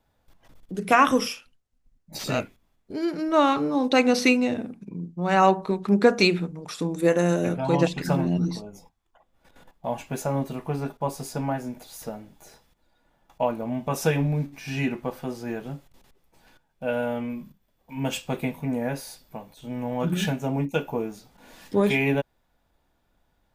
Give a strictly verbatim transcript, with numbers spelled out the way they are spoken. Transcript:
De carros? Ah, Sim. n- não, não tenho assim, eh, não é algo que, que me cative. Não costumo ver eh, Então corridas vamos de pensar carros, nada noutra disso. coisa. Vamos pensar noutra coisa que possa ser mais interessante. Olha, um passeio muito giro para fazer, ahm, mas para quem conhece, pronto, não Uhum. acrescenta muita coisa. Pois. Que é ir